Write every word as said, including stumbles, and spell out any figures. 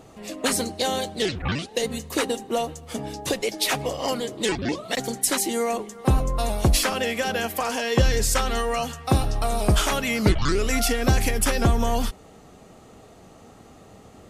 With some young niggas, they be quick to blow. Put that chopper on the nigga, make them tootsie roll. Shawty got that fire, hey, yeah, it's on a roll. All these niggas leeching, I can't take no more.